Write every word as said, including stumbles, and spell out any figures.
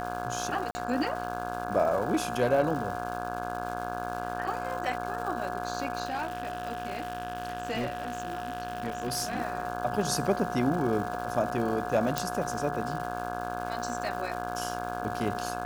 Ah, mais tu connais? Bah oui, je suis déjà allé à Londres. Ah, d'accord. Donc Shake Shack, ok. C'est Mais, ouais, c'est marrant. mais C'est aussi. vrai. euh, Après, je sais pas, toi, t'es où? euh, Enfin, t'es au- t'es à Manchester, c'est ça, t'as dit? Manchester, ouais. Ok.